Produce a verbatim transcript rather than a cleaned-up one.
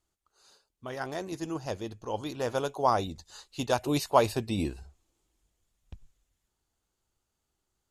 Mae angen iddyn nhw hefyd brofi lefel y gwaed hyd at wyth gwaith y dydd.